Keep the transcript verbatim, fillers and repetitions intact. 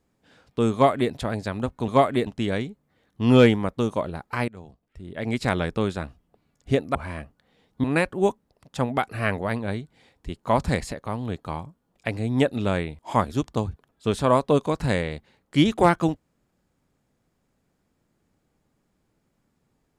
Tôi gọi điện cho anh giám đốc công gọi điện tí ấy, người mà tôi gọi là idol. Thì anh ấy trả lời tôi rằng hiện tại hàng, nhưng network trong bạn hàng của anh ấy thì có thể sẽ có người có. Anh ấy nhận lời hỏi giúp tôi. Rồi sau đó tôi có thể ký qua công